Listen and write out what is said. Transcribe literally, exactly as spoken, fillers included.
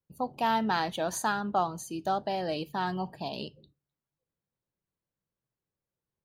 福佳買左三磅士多啤梨返屋企